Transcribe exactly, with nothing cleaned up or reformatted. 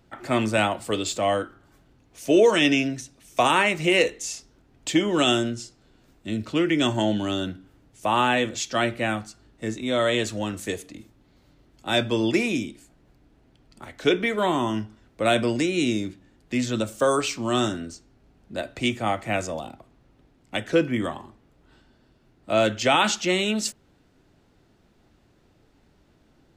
comes out for the start. Four innings, five hits, two runs, including a home run, five strikeouts. His E R A is one fifty. I believe, I could be wrong, but I believe these are the first runs that Peacock has allowed. I could be wrong. Uh, Josh James,